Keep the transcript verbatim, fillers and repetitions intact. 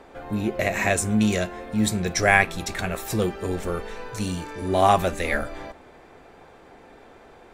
We, it has Mia using the drag key to kind of float over the lava there.